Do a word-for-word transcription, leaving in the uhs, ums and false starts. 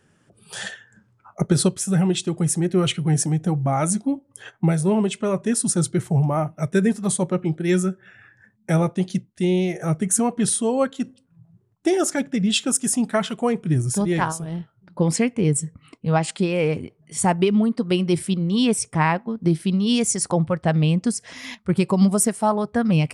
A pessoa precisa realmente ter o conhecimento, eu acho que o conhecimento é o básico, mas normalmente para ela ter sucesso, performar, até dentro da sua própria empresa, ela tem que ter, ela tem que ser uma pessoa que tem as características que se encaixa com a empresa. Seria Total, isso? É. Com certeza. Eu acho que é saber muito bem definir esse cargo, definir esses comportamentos, porque como você falou também,